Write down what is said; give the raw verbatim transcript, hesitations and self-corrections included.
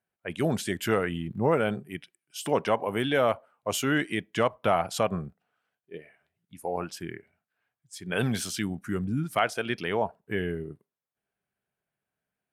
regionsdirektør i Nordjylland, et stort job, og vælger at søge et job, der sådan øh, i forhold til, til den administrative pyramide faktisk er lidt lavere. Øh,